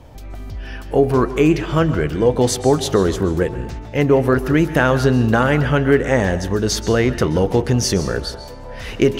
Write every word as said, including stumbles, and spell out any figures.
Over eight hundred local sports stories were written, and over three thousand nine hundred ads were displayed to local consumers. It